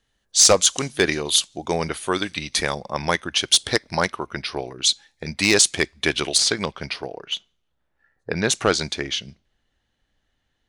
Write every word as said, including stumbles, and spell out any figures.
Subsequent videos will go into further detail on Microchip's P I C microcontrollers and D S P I C digital signal controllers. In this presentation,